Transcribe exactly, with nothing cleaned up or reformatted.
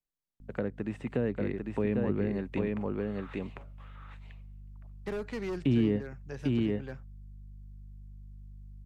la característica de que característica pueden volver en el tiempo. Pueden volver en el tiempo. Creo que vi el trailer y, de esa y, película.